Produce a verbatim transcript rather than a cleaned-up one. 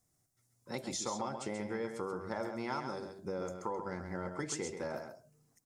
Thank you so much, Andrea, for having me on the, the program here. I appreciate that.